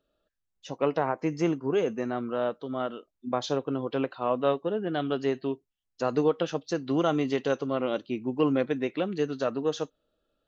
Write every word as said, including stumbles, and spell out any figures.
সকালটা হাতিরঝিল ঘুরে দেন আমরা তোমার বাসার ওখানে হোটেলে খাওয়া দাওয়া করে দেন আমরা যেহেতু জাদুঘরটা সবচেয়ে দূর, আমি যেটা তোমার আর কি গুগল ম্যাপে দেখলাম, যেহেতু জাদুঘর